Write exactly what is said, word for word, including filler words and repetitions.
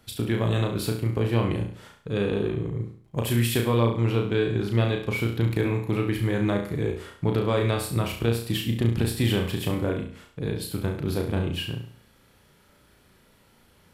studiowania na wysokim poziomie. Oczywiście wolałbym, żeby zmiany poszły w tym kierunku, żebyśmy jednak budowali nas, nasz prestiż i tym prestiżem przyciągali studentów zagranicznych.